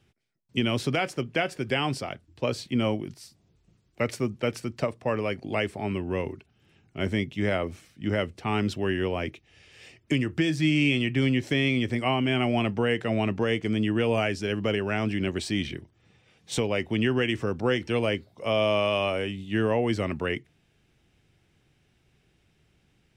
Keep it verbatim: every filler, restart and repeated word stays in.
You know, so that's the that's the downside. Plus, you know, it's that's the that's the tough part of like life on the road. I think you have you have times where you're like, and you're busy and you're doing your thing and you think, oh man, I want to break, I want to break, and then you realize that everybody around you never sees you. So like when you're ready for a break, they're like, uh, you're always on a break.